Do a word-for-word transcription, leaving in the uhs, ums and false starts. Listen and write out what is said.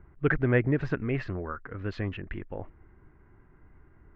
Look at the magnificent mason work of this ancient people.